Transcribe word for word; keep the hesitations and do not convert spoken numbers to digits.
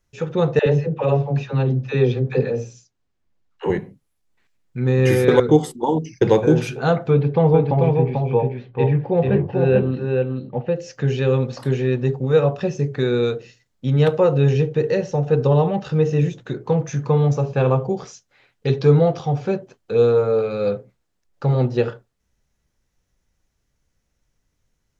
surtout intéressé par la fonctionnalité G P S. Oui. Mais Tu fais de la euh, course, non? Tu fais de la euh, je- course? un peu de temps en temps, je fais du sport. Et du coup, en fait, euh, l- en fait, ce que j'ai rem- ce que j'ai découvert après, c'est que il n'y a pas de G P S en fait dans la montre, mais c'est juste que quand tu commences à faire la course, elle te montre en fait, euh, comment dire,